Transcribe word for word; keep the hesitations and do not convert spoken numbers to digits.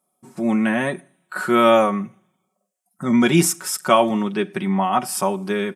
spune că îmi risc scaunul de primar sau de